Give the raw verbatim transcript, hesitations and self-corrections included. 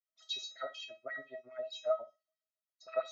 wciskałeś się głębiej w moje ciało, coraz